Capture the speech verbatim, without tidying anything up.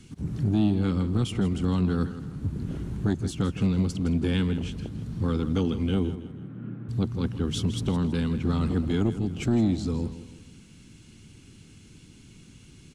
The uh, restrooms are under reconstruction. They must have been damaged, or they're building new. Looked like there was some storm damage around here. Beautiful trees, though.